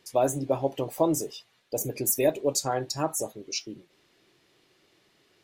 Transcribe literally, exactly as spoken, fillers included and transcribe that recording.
weisen die Behauptung von sich, dass mittels Werturteilen Tatsachen beschrieben werden.